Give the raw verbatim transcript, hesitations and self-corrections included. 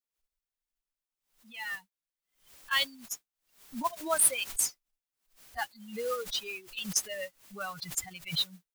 Yeah. And what was it that lured you into the world of television?